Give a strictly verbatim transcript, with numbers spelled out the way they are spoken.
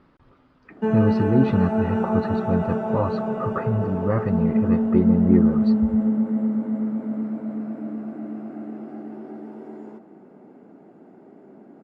There was elation at the headquarters when the boss proclaimed the revenue of a billion euros.